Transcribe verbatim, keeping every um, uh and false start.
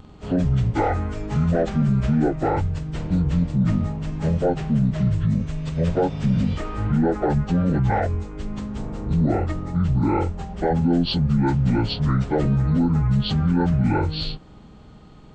Komika lima puluh delapan, tujuh puluh, empat puluh tujuh, empat puluh, delapan puluh enam. dua. Libra, tanggal sembilan belas Mei tahun dua ribu sembilan belas.